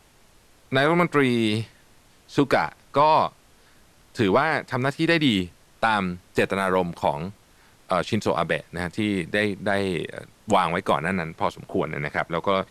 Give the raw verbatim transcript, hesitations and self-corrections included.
นายรัฐมนตรีสุกะก็ถือว่าทำหน้าที่ได้ดีตามเจตนารมณ์ของชินโซอาเบะนะฮะที่ได้ได้วางไว้ก่อนนั้นนั้นพอสมควรนะครับแล้วก็